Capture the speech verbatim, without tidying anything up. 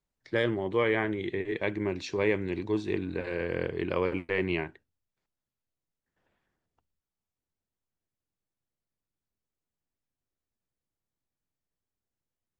تلاقي الموضوع يعني أجمل شوية من الجزء ال- الأولاني يعني.